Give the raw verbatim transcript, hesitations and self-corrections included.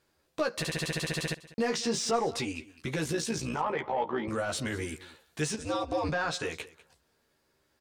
But next is subtlety, because this is not a Paul Greengrass movie. This is not bombastic.